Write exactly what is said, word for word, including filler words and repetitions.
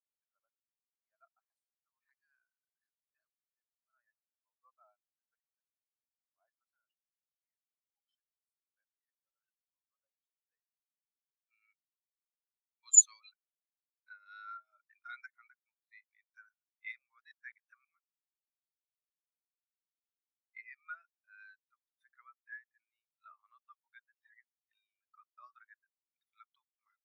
فكرة بدل هي لأ، حسيت إن هو حاجة خفيفة أوي جدًا، وأنا يعني الموضوع بقى بالنسبة لي مُتعب جدًا، وعايز مثلًا أشوف يعني option استخدام تاني أقدر أخلّي الموضوع ده يبسط إزاي يعني. إمم. بُص هاقول لك، آآ أنت عندك عندك نقطتين، أنت يا إما بعد إنتاج الدم، يا إما آآ تاخد الفكرة بقى بتاعة إني لأ هانضّف وأجدد الحاجات اللي قد أقدر أجددها. أنت في اللابتوب محجوز